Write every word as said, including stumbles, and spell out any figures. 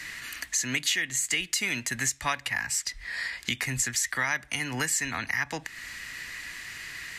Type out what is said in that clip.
So make sure to stay tuned to this podcast. You can subscribe and listen on Apple